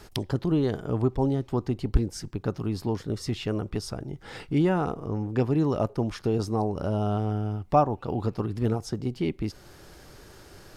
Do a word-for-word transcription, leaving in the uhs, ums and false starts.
которые выполняют вот эти принципы, которые изложены в Священном Писании. И я говорил о том, что я знал э, пару, у которых двенадцать детей.